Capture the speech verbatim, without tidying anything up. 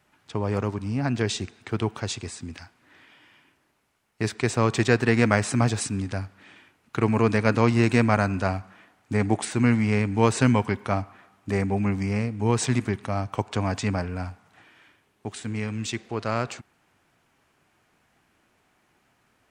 저와 여러분이 한 절씩 교독하시겠습니다. 예수께서 제자들에게 말씀하셨습니다. 그러므로 내가 너희에게 말한다. 내 목숨을 위해 무엇을 먹을까? 내 몸을 위해 무엇을 입을까? 걱정하지 말라. 목숨이 음식보다 주...